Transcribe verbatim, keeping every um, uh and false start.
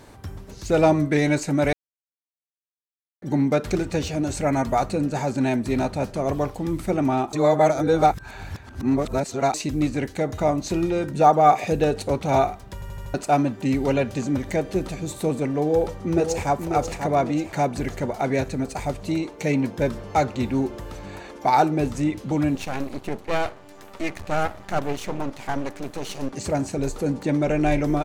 سلام بين سمري قنبت كل تشحن أسران أربعة زحزنا مزينات تغرب لكم فيلم جواب عمبا مصدر سيدني زركب كونسل بزعبا حدث أوتا متعمدي ولد زملكت تحسو زلو متحف أفت حبابي كاب زركب أبيات متحفتي كينبب أجدو بعلم الزي بوننشان إثيوبيا إكتا كابي شمون تحمل كل تشحن أسران سلستن جمرنا يلوما